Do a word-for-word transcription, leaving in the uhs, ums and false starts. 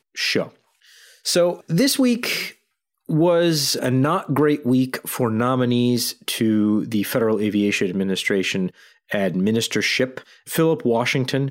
show. So this week was a not great week for nominees to the Federal Aviation Administration administratorship. Philip Washington